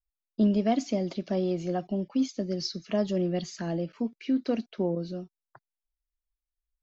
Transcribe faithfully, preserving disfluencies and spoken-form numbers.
In diversi altri paesi la conquista del suffragio universale fu più tortuoso.